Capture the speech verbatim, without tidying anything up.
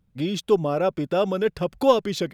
ગીચ તો મારા પિતા મને ઠપકો આપી શકે.